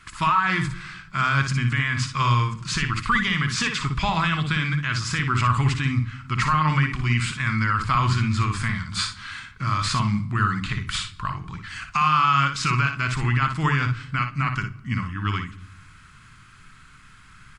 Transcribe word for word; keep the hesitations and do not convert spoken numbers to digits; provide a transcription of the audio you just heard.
five, uh, it's in advance of the Sabres pregame at six with Paul Hamilton as the Sabres are hosting the Toronto Maple Leafs and their thousands of fans. Uh, some wearing capes, probably. Uh, so that that's what we got for you. Not, not that, you know, you really